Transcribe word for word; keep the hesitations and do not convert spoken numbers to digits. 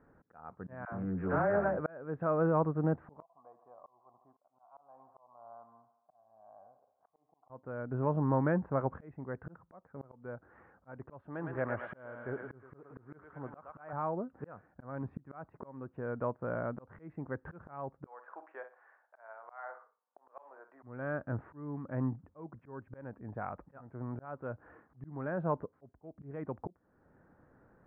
Kapert. Ja, nou, ja wij, wij, we, zouden, we hadden het er net vooraf een beetje over natuurlijk naar aanleiding van um, uh, had, uh, dus er was een moment waarop Geesink werd teruggepakt, waarop de, waar de klassementrenners uh, de, de, de vlucht van de dag bijhaalden. Ja. En waar in een situatie kwam dat, je, dat, uh, dat Geesink werd teruggehaald door het groepje uh, waar onder andere Dumoulin en Froome en ook George Bennett in zaten. Ja. En toen zaten Dumoulin zat op kop, die reed op kop.